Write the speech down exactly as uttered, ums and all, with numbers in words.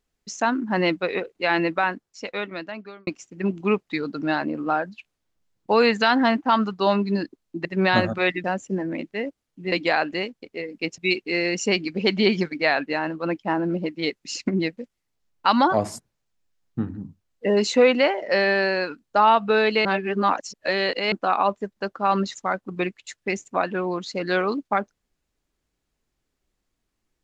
Bilsem hani bö- yani ben şey ölmeden görmek istediğim grup diyordum yani yıllardır. O yüzden hani tam da doğum günü dedim yani Aha. böyle bir sinemiydi. Bir de geldi. E, geç bir e, şey gibi hediye gibi geldi yani bana kendimi hediye etmişim gibi. Ama As. Hı hı. e, şöyle e, daha böyle na- e, e, daha altyapıda kalmış farklı böyle küçük festivaller olur şeyler olur. Farklı